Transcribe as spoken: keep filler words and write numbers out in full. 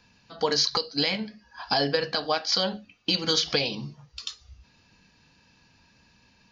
por Scott Glenn, Alberta Watson y Bruce Payne.